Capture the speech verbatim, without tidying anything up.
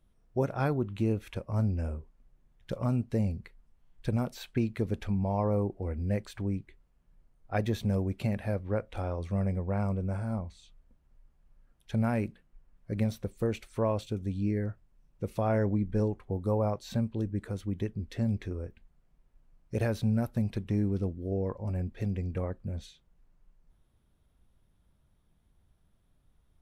What I would give to unknow, to unthink, to not speak of a tomorrow or a next week. I just know we can't have reptiles running around in the house. Tonight, against the first frost of the year, the fire we built will go out simply because we didn't tend to it. It has nothing to do with a war on impending darkness.